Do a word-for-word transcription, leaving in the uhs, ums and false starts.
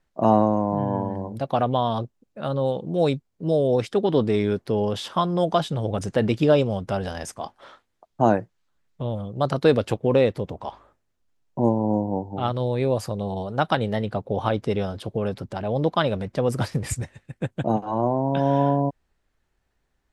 ああ、うん。だからまあ、あの、もうい、もう一言で言うと、市販のお菓子の方が絶対出来がいいものってあるじゃないですか。はい。うん。まあ、例えばチョコレートとか。おー、あの、要はその、中に何かこう入ってるようなチョコレートってあれ温度管理がめっちゃ難しいんですね。ああ、